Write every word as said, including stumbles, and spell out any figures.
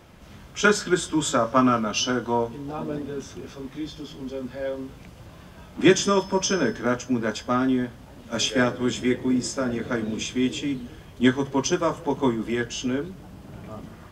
Przez Chrystusa Pana naszego, im Namen des von Christus unseren Herrn, wieczny odpoczynek racz mu dać, Panie, a światłość wieku ista niechaj mu świeci, niech odpoczywa w pokoju wiecznym.